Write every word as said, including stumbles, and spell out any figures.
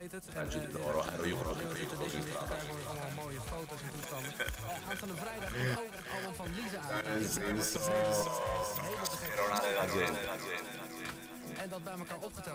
Ja, zit er oro, ero, io proprio io proprio strada. Allemaal mooie foto's en toestanden. Aan van de vrijdag ook het album van Lisa. Helemaal te gek. En dat bij elkaar opgeteld.